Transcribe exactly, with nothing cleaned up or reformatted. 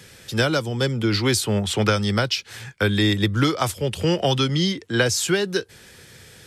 Finale, avant même de jouer son, son dernier match, les, les Bleus affronteront en demi la Suède.